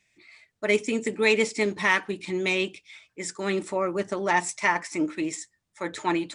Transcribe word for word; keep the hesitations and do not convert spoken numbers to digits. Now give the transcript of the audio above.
But I think the greatest impact we can make is going forward with a less tax increase for twenty